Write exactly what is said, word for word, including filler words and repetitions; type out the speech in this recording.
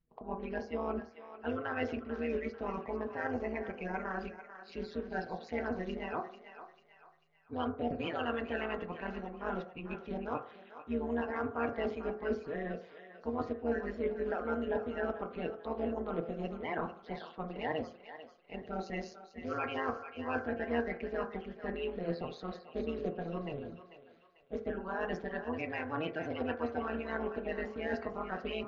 como obligación. Alguna vez inclusive he visto comentarios de gente que gana así cifras obscenas de dinero. Lo han perdido lamentablemente porque han sido malos invirtiendo, y una gran parte ha sido pues, eh, ¿cómo se puede decir? No dilapidado porque todo el mundo le pedía dinero, o sea, sus familiares. Entonces, yo lo haría, igual trataría de que sea sostenible, eso, sostenible, perdón, el, este lugar, este refugio. Bonito sería, me he puesto a imaginar lo que me decías, comprar una finca.